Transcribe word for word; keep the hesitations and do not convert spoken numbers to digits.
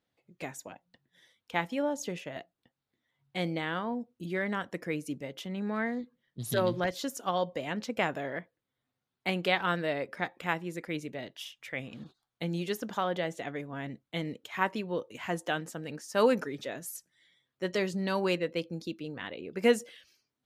guess what? Kathy lost her shit. And now you're not the crazy bitch anymore. Mm-hmm. So let's just all band together and get on the Kathy's a crazy bitch train. And you just apologize to everyone. And Kathy will has done something so egregious that there's no way that they can keep being mad at you. Because